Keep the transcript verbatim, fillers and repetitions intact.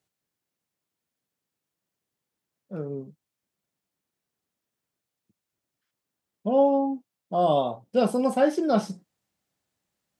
うん。ほお、ああ、じゃあその最新のはし